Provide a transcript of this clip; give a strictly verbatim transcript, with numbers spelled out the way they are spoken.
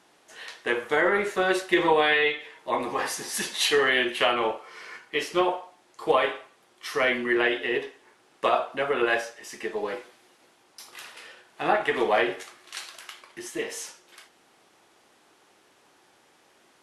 The very first giveaway on the Western Centurion channel. It's not quite train related, but nevertheless it's a giveaway. And that giveaway is this.